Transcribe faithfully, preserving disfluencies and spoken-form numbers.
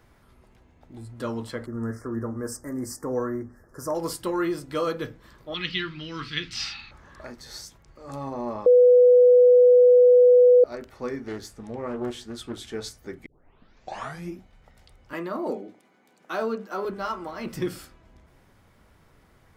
Just double checking to make sure we don't miss any story, because all the story is good. I want to hear more of it. I just, uh, I played this. The more I wish this was just the game. Why? I know. I would, I would not mind if